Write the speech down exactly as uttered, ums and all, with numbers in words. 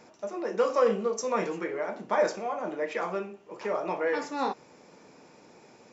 I thought like those not so now you don't bake right buy a small one lah the electric oven okay what not very